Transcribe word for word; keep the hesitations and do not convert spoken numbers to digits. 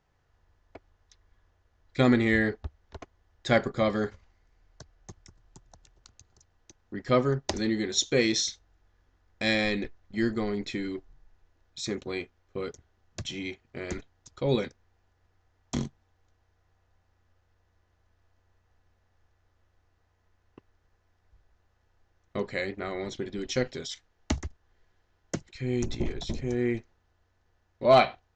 Come in here, type recover, recover, and then you're going to space, and you're going to simply put G and colon. Okay, now it wants me to do a check disk. Okay, D S K. What?